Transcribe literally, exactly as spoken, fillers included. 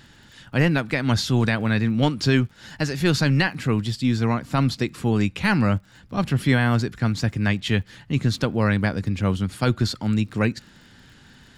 I'd end up getting my sword out when I didn't want to, as it feels so natural just to use the right thumbstick for the camera, but after a few hours it becomes second nature and you can stop worrying about the controls and focus on the great...